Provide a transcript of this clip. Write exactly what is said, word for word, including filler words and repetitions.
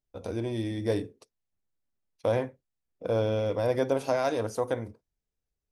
تقديري جيد، فاهم؟ آه، مع ان جيد ده مش حاجه عاليه، بس هو كان